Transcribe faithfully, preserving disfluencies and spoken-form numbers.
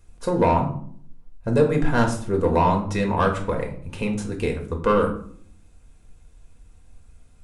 "So long." And then we passed through the long, dim archway and came to the gate of the burg.